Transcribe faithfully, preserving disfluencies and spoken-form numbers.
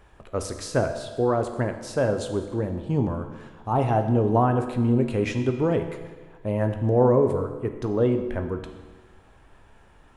a success, or as Grant says with grim humor, I had no line of communication to break, and moreover, it delayed Pemberton.